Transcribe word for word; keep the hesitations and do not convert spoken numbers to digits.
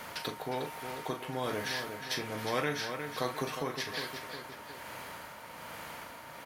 tako, kot moreš, če ne moreš, kakor hočeš.